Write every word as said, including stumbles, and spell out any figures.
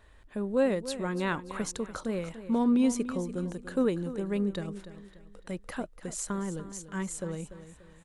Her words rang out crystal clear, more musical than the cooing of the ringdove, but they cut the silence icily.